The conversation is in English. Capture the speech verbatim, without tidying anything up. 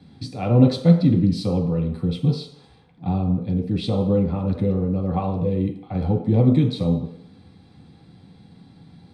I don't expect you to be celebrating Christmas. Um, and if you're celebrating Hanukkah or another holiday, I hope you have a good celebration.